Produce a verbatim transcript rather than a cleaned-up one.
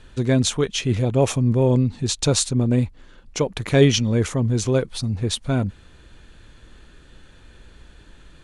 against which he had often borne his testimony dropped occasionally from his lips and his pen.